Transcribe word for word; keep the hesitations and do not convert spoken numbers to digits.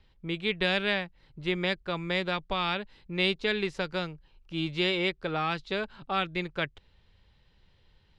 मिगी डर ऐ जे में कम्मै दा भार नेईं झल्ली सकङ की जे एह् क्लासा च हर दिन कट्ठा ।